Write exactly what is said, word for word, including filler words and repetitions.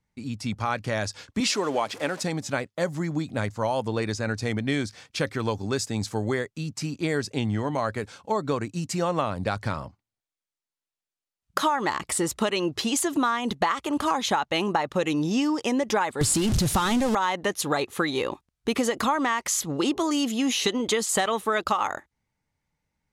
The E T Podcast. Be sure to watch Entertainment Tonight every weeknight for all the latest entertainment news. Check your local listings for where E T airs in your market or go to E T online dot com. CarMax is putting peace of mind back in car shopping by putting you in the driver's seat to find a ride that's right for you. Because at CarMax, we believe you shouldn't just settle for a car.